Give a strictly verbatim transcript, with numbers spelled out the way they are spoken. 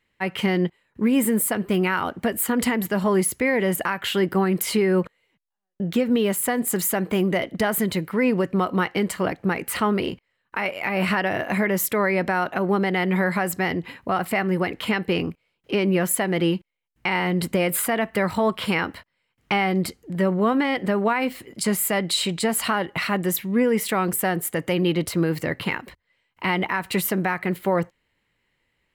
I can reason something out, but sometimes the Holy Spirit is actually going to give me a sense of something that doesn't agree with what my intellect might tell me. I, I had a, heard a story about a woman and her husband. Well, a family went camping in Yosemite, and they had set up their whole camp. And the woman, the wife just said she just had, had this really strong sense that they needed to move their camp. And after some back and forth,